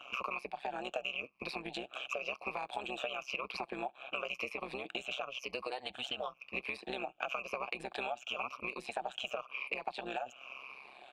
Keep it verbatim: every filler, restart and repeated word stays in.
Il faut commencer par faire un état des lieux de son budget. Ça veut dire qu'on va prendre une feuille et un stylo, tout simplement. On va lister ses revenus et ses charges. Ces deux colonnes, les plus, les moins. Les plus, les moins. Afin de savoir exactement ce qui rentre, mais aussi savoir ce qui sort. Et à partir de là...